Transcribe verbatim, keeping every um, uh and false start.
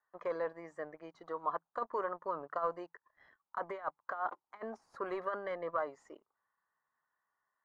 Keller दी जिंदगी च जो महत्वपूर्ण भूमिका उहदी अध्यापका एन सुलीवन ने निभाई सी।